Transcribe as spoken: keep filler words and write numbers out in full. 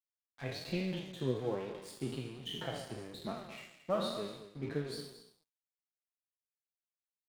I tend to avoid speaking to customers much, mostly because